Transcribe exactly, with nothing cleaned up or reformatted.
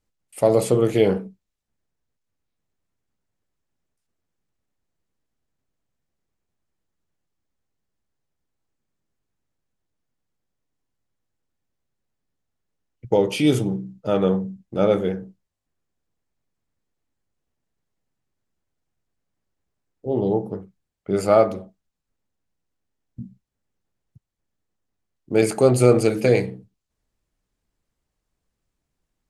Fala sobre o quê? Tipo, autismo? Ah, não. Nada a ver. Ô, louco. Pesado. Mas quantos anos ele tem?